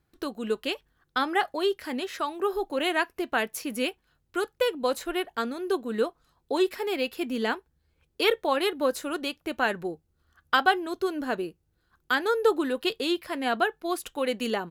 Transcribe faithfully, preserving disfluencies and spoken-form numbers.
মুহূর্তগুলোকে আমরা ওইখানে সংগ্রহ করে রাখতে পারছি যে প্রত্যেক বছরের আনন্দগুলো ওইখানে রেখে দিলাম এর পরের বছরও দেখতে পারবো আবার নতুনভাবে, আনন্দগুলোকে এইখানে আবার পোস্ট করে দিলাম।